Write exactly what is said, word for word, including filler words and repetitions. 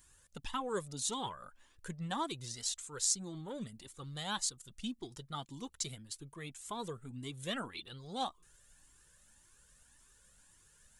The power of the Tsar could not exist for a single moment if the mass of the people did not look to him as the great father whom they venerate and love.